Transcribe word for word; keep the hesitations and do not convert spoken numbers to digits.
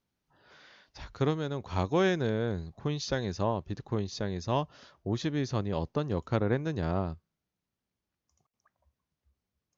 자, 그러면은 과거에는 코인 시장에서, 비트코인 시장에서 오십 일 선이 어떤 역할을 했느냐?